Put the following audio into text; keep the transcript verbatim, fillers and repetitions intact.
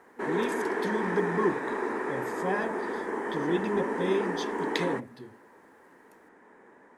Live through the book, or far to reading a page you came to.